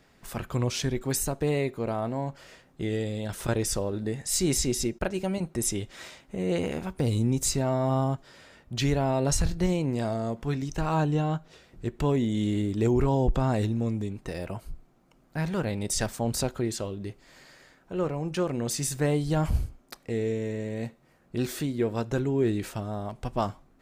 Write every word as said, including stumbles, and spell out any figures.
far conoscere questa pecora, no? E a fare soldi. Sì, sì, sì, praticamente sì. E vabbè, inizia, gira la Sardegna, poi l'Italia e poi l'Europa e il mondo intero. E allora inizia a fare un sacco di soldi. Allora un giorno si sveglia e il figlio va da lui e gli fa: papà,